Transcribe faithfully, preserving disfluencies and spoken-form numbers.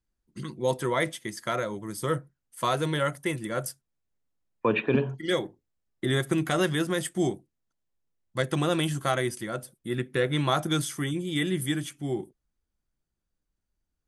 O Walter White, que é esse cara, o professor, faz é o melhor que tem, tá ligado? Pode crer. E, meu, ele vai ficando cada vez mais, tipo, vai tomando a mente do cara isso, tá ligado? E ele pega e mata o Gus Fring e ele vira, tipo.